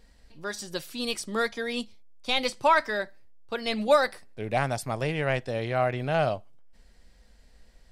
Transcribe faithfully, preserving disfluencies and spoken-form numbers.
versus the Phoenix Mercury. Candace Parker putting in work. Threw down, that's my lady right there. You already know.